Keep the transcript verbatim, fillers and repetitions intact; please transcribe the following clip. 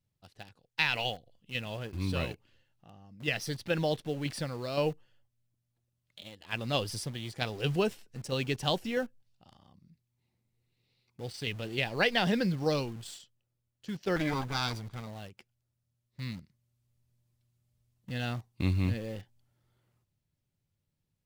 left tackle at all, you know. So, right. um, yes, it's been multiple weeks in a row. And I don't know, is this something he's got to live with until he gets healthier? Um, we'll see. But, yeah, right now, him and Rhodes, two thirty-year-old guys, I'm kind of like, hmm. You know? Mm-hmm. Yeah.